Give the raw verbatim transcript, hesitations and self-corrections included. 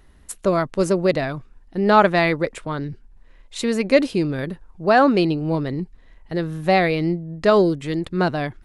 Thorpe was a widow, and not a very rich one. She was a good-humoured, well-meaning woman, and a very indulgent mother.